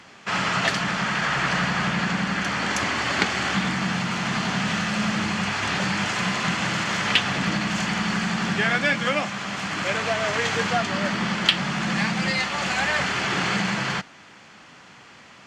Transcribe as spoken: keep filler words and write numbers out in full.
Tiene adentro, ¿no? Pero para voy intentando, a ver.